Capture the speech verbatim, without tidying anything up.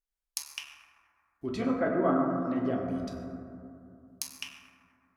Otieno Kajwang' ne Jambita.